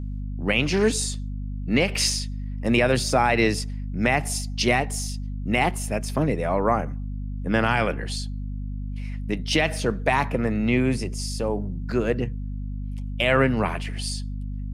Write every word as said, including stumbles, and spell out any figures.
Rangers, Knicks, and the other side is Mets, Jets, Nets. That's funny. They all rhyme. And then Islanders. The Jets are back in the news. It's so good. Aaron Rodgers.